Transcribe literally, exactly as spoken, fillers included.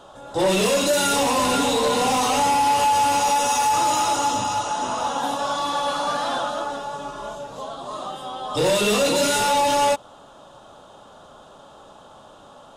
قل